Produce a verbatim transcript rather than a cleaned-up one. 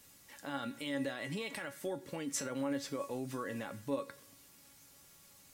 Um, and, uh, and he had kind of four points that I wanted to go over in that book.